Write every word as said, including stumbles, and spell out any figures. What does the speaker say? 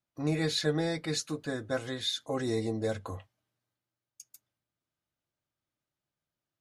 Nire semeek ez dute berriz hori egin beharko.